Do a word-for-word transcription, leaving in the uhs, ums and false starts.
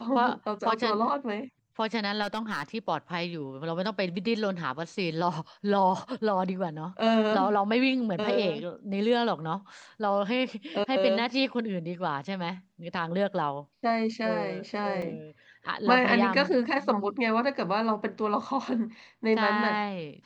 เพราะ เราจะเอาเพราะฉะตัวรอดไหมเพราะฉะนั้นเราต้องหาที่ปลอดภัยอยู่เราไม่ต้องไปดิ้นรนหาวัคซีนรอรอรอดีกว่าเนาะเอเราเราอไม่วิ่งเหมือนเอพระเอกอในเรื่องหรอกเนาะเราให้เให้เป็นหน้าออที่คนอื่นดีกว่าใช่ไหมในทางเลือกเราใช่ใช่เออใช่เอออ่ะเราไม่พยายามอันนี้ก็คือแค่อืมสมมุติไงว่าถ้าเกิดว่าเราเป็นตัวละครในใช่นั้นน่ะ